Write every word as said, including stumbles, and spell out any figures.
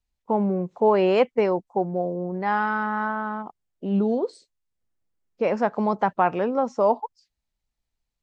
como un cohete o como una luz, que, o sea, como taparles los ojos.